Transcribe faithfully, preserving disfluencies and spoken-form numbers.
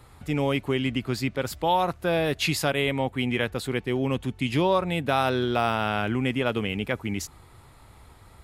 noi quelli di Così per Sport. Ci saremo qui in diretta su Rete uno tutti i giorni dal lunedì alla domenica, quindi